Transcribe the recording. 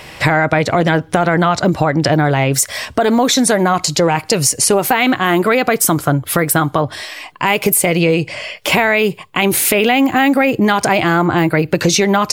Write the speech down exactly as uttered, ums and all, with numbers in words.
care about or that are not important in our lives. But emotions are not directives. So if I'm angry about something, for example, I could say to you, Kerry, I'm feeling angry, not I am angry, because you're not